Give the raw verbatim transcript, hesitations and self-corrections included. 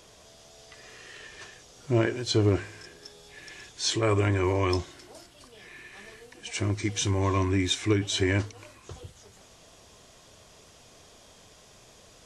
Right, let's have a slathering of oil. Let's try and keep some oil on these flutes here.